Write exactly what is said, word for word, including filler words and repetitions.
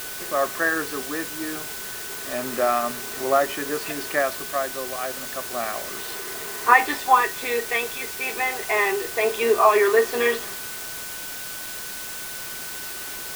Our prayers are with you, and um, well, actually, this newscast will probably go live in a couple of hours. I just want to thank you, Stephen, and thank you, all your listeners.